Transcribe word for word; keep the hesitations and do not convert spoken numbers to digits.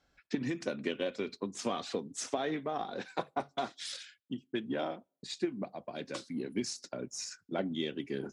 den Hintern gerettet und zwar schon zweimal. Ich bin ja Stimmenarbeiter, wie ihr wisst, als langjährige